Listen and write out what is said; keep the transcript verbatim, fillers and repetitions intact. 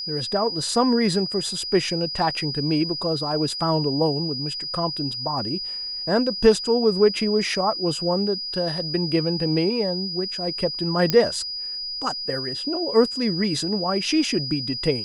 There is doubtless some reason for suspicion attaching to me because I was found alone with Mister Compton's body, and the pistol with which he was shot was one that uh, had been given to me and which I kept in my desk. But there is no earthly reason why she should be detained.